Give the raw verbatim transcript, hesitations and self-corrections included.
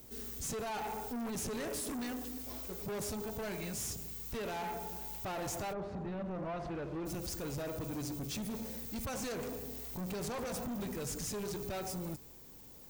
será um excelente instrumento que a população campolarguense terá para estar auxiliando a nós, vereadores, a fiscalizar o Poder Executivo e fazer com que as obras públicas que sejam executadas no município